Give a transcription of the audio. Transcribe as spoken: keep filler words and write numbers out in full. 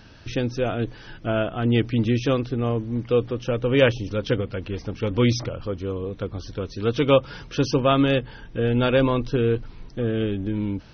tysięcy, a, a nie pięćdziesiąt, no to, to trzeba to wyjaśnić, dlaczego tak jest, na przykład boiska, chodzi o taką sytuację. Dlaczego przesuwamy na remont